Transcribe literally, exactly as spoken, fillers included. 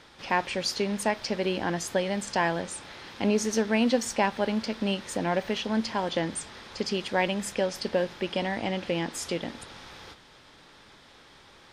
captures students' activity on a slate and stylus, and uses a range of scaffolding techniques and artificial intelligence to teach writing skills to both beginner and advanced students.